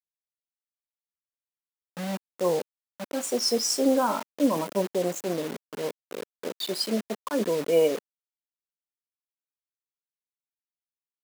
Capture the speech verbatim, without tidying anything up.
えっと、私出身が、今は東京に住んでるんですけど、えっと、出身が北海道で、